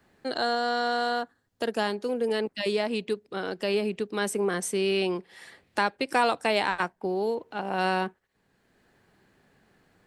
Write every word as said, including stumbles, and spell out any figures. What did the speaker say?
eh, tergantung dengan gaya hidup eh, gaya hidup masing-masing. Tapi kalau kayak aku, eh,